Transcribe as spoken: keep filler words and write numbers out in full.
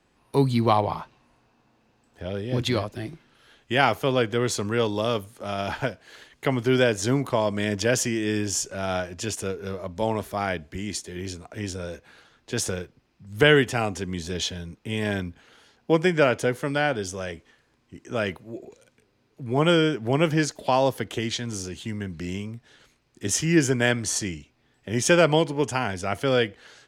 Ogiwawa. Hell yeah. What you all think? Yeah, I felt like there was some real love uh, coming through that Zoom call, man. Jesse is uh, just a, a bona fide beast, dude. He's, an, he's a just a very talented musician. And one thing that I took from that is like, like one of one of his qualifications as a human being is he is an M C. And he said that multiple times. I feel like